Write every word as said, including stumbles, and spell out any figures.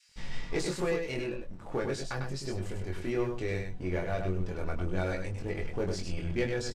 Eso fue el jueves antes de un frente frío que llegará durante la madrugada entre el jueves y el viernes.